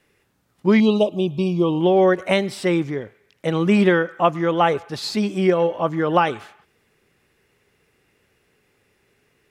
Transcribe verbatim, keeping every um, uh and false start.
Will you let me be your Lord and Savior and leader of your life, the C E O of your life?